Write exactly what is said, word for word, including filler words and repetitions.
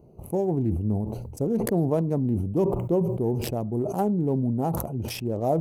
לחפור ולבנות, צריך כמובן גם לבדוק טוב טוב שהבולען לא מונח על שייריו